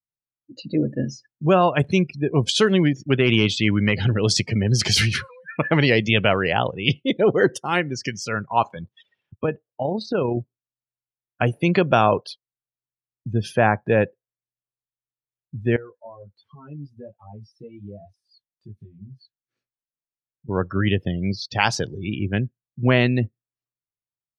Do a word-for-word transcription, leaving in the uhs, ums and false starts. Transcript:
to do with this? Well, I think that, well, certainly with, with A D H D, we make unrealistic commitments because we don't have any idea about reality, you know, where time is concerned often. But also, I think about the fact that there are times that I say yes to things or agree to things tacitly, even when